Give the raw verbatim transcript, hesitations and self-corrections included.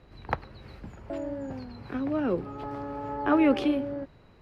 Ah wow. Ah oui, ok.